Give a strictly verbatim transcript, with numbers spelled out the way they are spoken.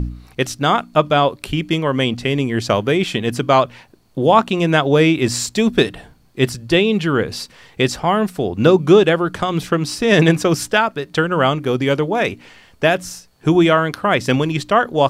It's not about keeping or maintaining your salvation. It's about walking in that way is stupid. It's dangerous. It's harmful. No good ever comes from sin. And so stop it, turn around, go the other way. That's who we are in Christ. And when you start walking